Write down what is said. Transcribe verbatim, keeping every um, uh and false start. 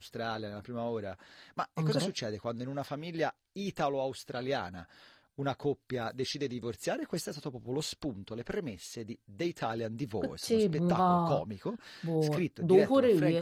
Australia nella prima ora. Ma e cosa succede quando in una famiglia italo-australiana una coppia decide di divorziare? Questo è stato proprio lo spunto, le premesse di The Italian Divorce, uno spettacolo comico scritto e diretto da Frank